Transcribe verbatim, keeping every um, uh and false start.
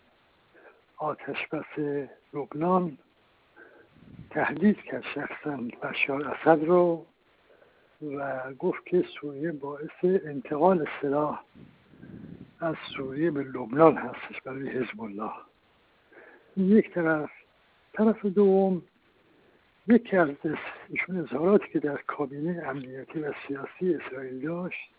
آتشبس لبنان تهدید کرد شخصا بشار اسد رو و گفت که سوریه باعث انتقال سلاح از سوریه به لبنان هستش برای حزب الله. یک طرف. طرف دوم، یکی از ایشون اظهاراتی که در کابینه امنیتی و سیاسی اسرائیل داشت